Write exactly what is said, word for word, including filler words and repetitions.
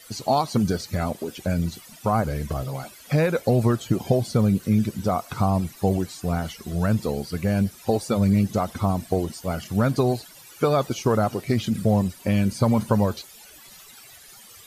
this awesome discount, which ends Friday, by the way. Head over to wholesalinginc.com forward slash rentals. Again, wholesalinginc.com forward slash rentals. Fill out the short application form, and someone from our